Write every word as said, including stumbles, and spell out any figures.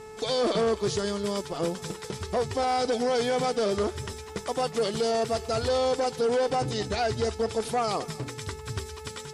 kò ṣọyún ní wọn pa ó ọba tó múra yín ọba tó lọ ọba tó lọ ọba tó lọ ọba tó rú ọba tó ìdájẹ kókó fáwọn.